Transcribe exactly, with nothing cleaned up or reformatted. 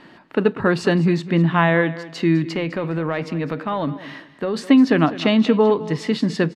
for the person who's been hired to take over the writing of a column. Those things are not changeable. Decisions have